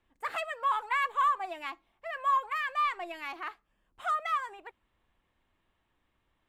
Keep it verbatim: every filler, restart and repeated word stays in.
จะให้มันมองหน้าพ่อมันยังไงให้มันมองหน้าแม่มันยังไงคะพ่อแม่มันมี